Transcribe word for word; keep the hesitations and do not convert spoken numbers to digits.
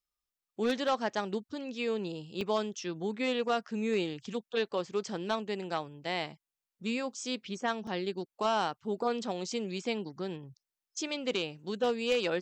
올 들어 가장 높은 기온이 이번 주 목요일과 금요일 기록될 것으로 전망되는 가운데 뉴욕시 비상관리국과 보건정신위생국은 시민들이 무더위에